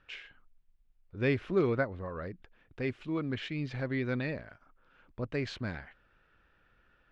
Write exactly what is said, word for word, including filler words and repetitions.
They flew, that was all right. They flew in machines heavier than air, but they smashed.